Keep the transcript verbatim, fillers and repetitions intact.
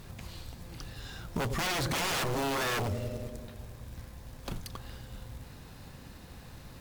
Well, praise God. The, uh,